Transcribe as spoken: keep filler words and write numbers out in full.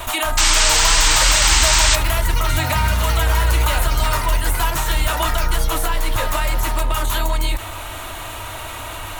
Тираться не упасть, много грязи прожигаю будоражики. Со мной ходят старшие, я будто в детском садике. Твои типы бомжи, у них